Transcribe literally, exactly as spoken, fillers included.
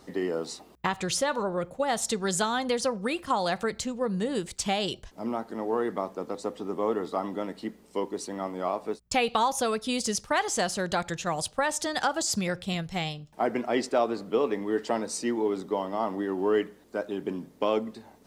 Diaz. After several requests to resign, there's a recall effort to remove Tape. I'm not going to worry about that. That's up to the voters. I'm going to keep focusing on the office. Tape also accused his predecessor, Doctor Charles Preston, of a smear campaign. I'd been iced out of this building. We were trying to see what was going on. We were worried that it had been bugged.